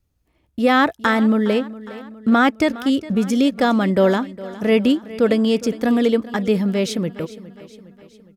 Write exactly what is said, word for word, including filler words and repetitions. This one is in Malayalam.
യാർ ആൻമുള്ളെ, മാറ്റർ കി ബിജ്ലി കാ മണ്ടോള, റെഡി തുടങ്ങിയ ചിത്രങ്ങളിലും അദ്ദേഹം വേഷമിട്ടു.